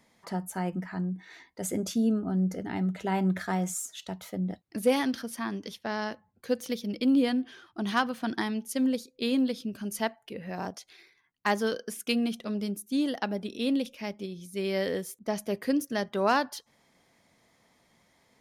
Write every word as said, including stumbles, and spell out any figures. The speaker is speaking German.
zeigen kann, das intim und in einem kleinen Kreis stattfindet. Sehr interessant. Ich war kürzlich in Indien und habe von einem ziemlich ähnlichen Konzept gehört. Also es ging nicht um den Stil, aber die Ähnlichkeit, die ich sehe, ist, dass der Künstler dort